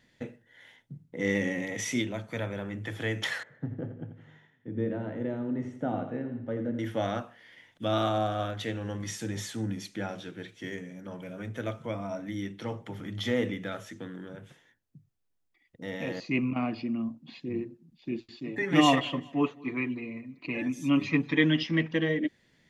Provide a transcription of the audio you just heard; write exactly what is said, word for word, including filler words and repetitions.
E sì, l'acqua era veramente fredda. Ed era, era un'estate, un paio d'anni fa, ma cioè, non ho visto nessuno in spiaggia perché no, veramente l'acqua lì è troppo è gelida, secondo me. Eh Eh, sì, immagino, sì, sì, tu sì. invece, No, sono posti quelli che eh non sì. ci, entre- non ci metterei.